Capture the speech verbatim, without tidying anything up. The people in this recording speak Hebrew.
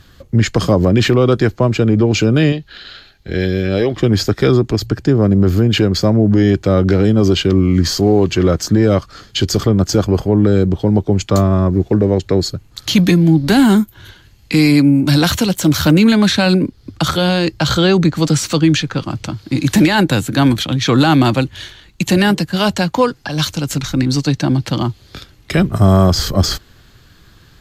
משפחה, ואני שלא ידעתי אף פעם שאני דור שני, היום כשאני מסתכל על זה פרספקטיבה, אני מבין שהם שמו בי את הגרעין הזה של לשרוד, של להצליח, שצריך לנצח בכל, בכל מקום שאתה, בכל דבר שאתה עושה. כי במודע, הלכת לצנחנים למשל, אחרי, אחרי ובעקבות הספרים שקראת. התעניינת, זה גם אפשר לשאול למה, אבל התעניינת, קראת הכל, הלכת לצנחנים, זאת הייתה המטרה. כן, הספרים.